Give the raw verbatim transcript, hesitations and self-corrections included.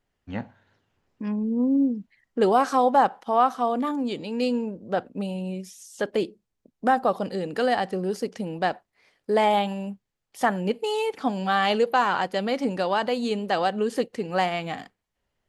เงี้ยอืมหรือว่าเขาแบบเพราะว่าเขานั่งอยู่นิ่งๆแบบมีสติมากกว่าคนอื่นก็เลยอาจจะรู้สึกถึงแบบแรงสั่นนิดๆของไม้หรือเปล่าอาจจะไม่ถึงกับว่าได้ยินแต่ว่ารู้สึกถึงแรงอ่ะ